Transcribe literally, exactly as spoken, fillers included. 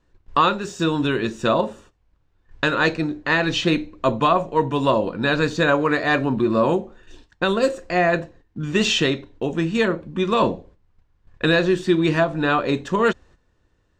on the cylinder itself, and I can add a shape above or below. And as I said, I want to add one below. And let's add this shape over here below. And as you see, we have now a torus.